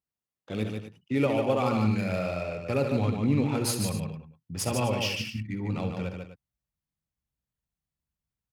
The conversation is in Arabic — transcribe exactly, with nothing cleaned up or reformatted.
كانت التشكيلة عبارة عن تلات مهاجمين وحارس مرمى بسبعة وعشرين مليون أو تلات